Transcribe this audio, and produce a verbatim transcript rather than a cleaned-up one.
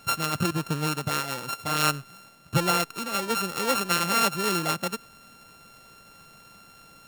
Now people can read about it, it's fun. But like, you know, it wasn't, it wasn't my house really, like I just